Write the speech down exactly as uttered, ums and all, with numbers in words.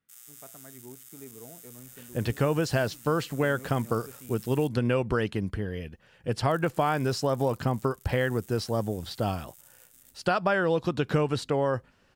And Tecovas has first wear comfort with little to no break-in period. It's hard to find this level of comfort paired with this level of style. Stop by your local Tecovas store